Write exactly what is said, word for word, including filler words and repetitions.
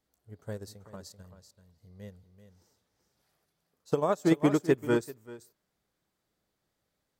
We pray this in Christ's name. Amen. So last week we looked at verse